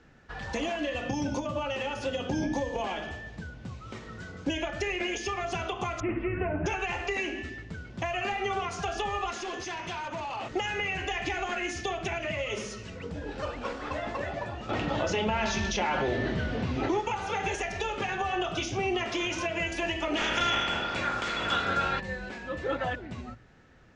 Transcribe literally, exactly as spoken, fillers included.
Te jönnél a bunkóba, lenni azt, hogy a bunkó vagy! Még a tévé sorozatokat is követni! Erre lenyomaszd az olvasottságával! Nem érdekel Arisztotelész! Az egy másik csávó. Hú, bassz meg, ezek többen vannak és mindenki észrevégződik a neve!